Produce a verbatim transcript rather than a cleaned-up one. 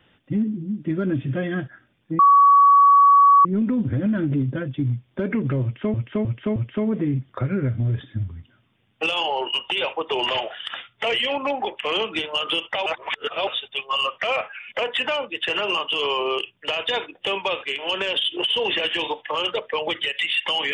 이거는 시다야 용도 배낭기 다지 따도도 소소소소데 가르라 뭐였는 거야. Hello, dia foto long. Ta 용도 거 보게 가서 딱 하우스팅 걸었다. 다 지당 게 저는 가서 나자 덤바게 오늘 송샤 저거 보다 병고 제티 시동